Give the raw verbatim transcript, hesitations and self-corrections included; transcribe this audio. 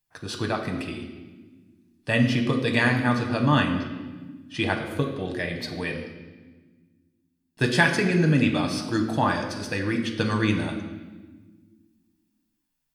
the Squidducken key. Then she put the gang out of her mind. She had a football game to win. The chatting in the minibus grew quiet as they reached the marina.